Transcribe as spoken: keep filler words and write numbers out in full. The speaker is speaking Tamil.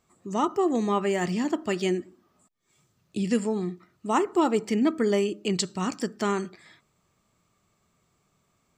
வாப்பா உமாவை அறியாத பையன், இதுவும் வாய்ப்பாவை தின்ன பிள்ளை என்று பார்த்துத்தான்